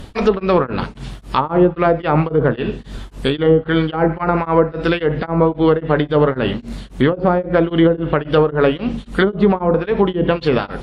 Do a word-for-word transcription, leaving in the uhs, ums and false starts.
பிறந்தவர்கள். ஆயிரத்தி தொள்ளாயிரத்தி ஐம்பதுகளில் யாழ்ப்பாண மாவட்டத்திலே எட்டாம் வகுப்பு வரை படித்தவர்களையும் விவசாய கல்லூரிகளில் படித்தவர்களையும் கிளிநொச்சி மாவட்டத்திலே குடியேற்றம் செய்தார்கள்.